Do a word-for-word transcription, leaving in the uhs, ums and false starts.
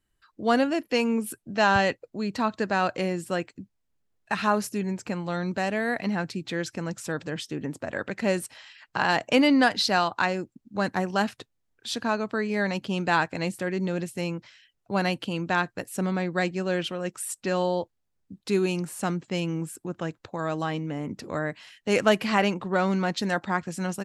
One of the things that we talked about is like how students can learn better and how teachers can like serve their students better. Because uh, in a nutshell, I went, I left Chicago for a year and I came back, and I started noticing when I came back that some of my regulars were like still doing some things with like poor alignment, or they like hadn't grown much in their practice. And I was like,